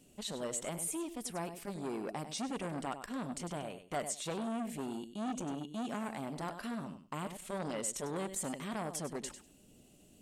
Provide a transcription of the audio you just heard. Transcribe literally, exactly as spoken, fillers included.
specialist and see if it's right for you at Juvederm dot com today. That's J U V E D E R M dot com. Add fullness to lips and adults over twenty.